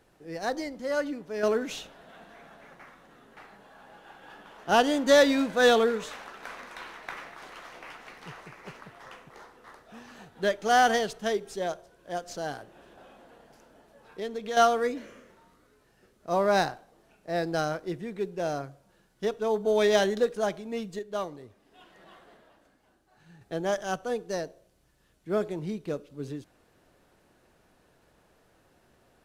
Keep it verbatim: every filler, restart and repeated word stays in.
I didn't tell you fellers. I didn't tell you fellers that Clyde has tapes out outside in the gallery. All right. And uh, if you could uh, help the old boy out, he looks like he needs it, don't he? And I, I think that Drunken Hiccups was his